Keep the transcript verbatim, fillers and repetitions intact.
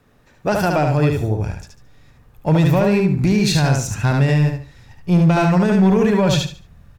و خبرهای خوب و بد. امیدواریم بیش از همه این برنامه مروری باشه